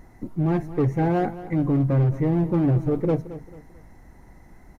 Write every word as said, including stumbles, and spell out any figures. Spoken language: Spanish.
más pesada en comparación con las otras